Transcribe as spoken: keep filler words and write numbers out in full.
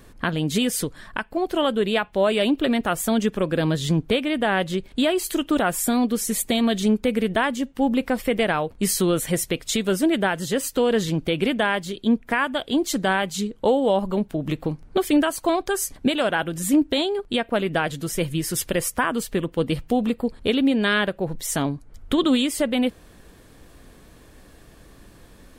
Além disso, a Controladoria apoia a implementação de programas de integridade e a estruturação do Sistema de Integridade Pública Federal e suas respectivas unidades gestoras de integridade em cada entidade ou órgão público. No fim das contas, melhorar o desempenho e a qualidade dos serviços prestados pelo poder público, eliminar a corrupção. Tudo isso é benefício.